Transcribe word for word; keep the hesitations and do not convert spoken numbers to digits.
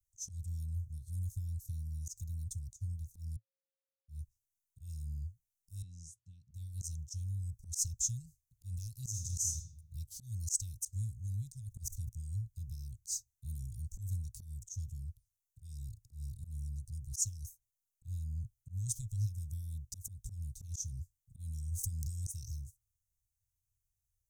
children, reunifying families, getting into alternative family, um, is that there is a general perception, and that isn't just like, like here in the States. We when we talk with people about, you know, improving the care of children, uh, uh, you know, in the global South, um, most people have a very different connotation, you know, from those that have